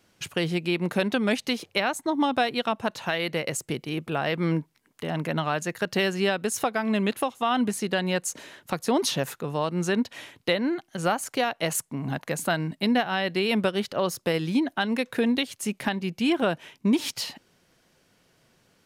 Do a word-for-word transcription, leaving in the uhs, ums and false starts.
Gespräche geben könnte, möchte ich erst noch mal bei Ihrer Partei, der S P D, bleiben, deren Generalsekretär Sie ja bis vergangenen Mittwoch waren, bis Sie dann jetzt Fraktionschef geworden sind. Denn Saskia Esken hat gestern in der A R D im Bericht aus Berlin angekündigt, sie kandidiere nicht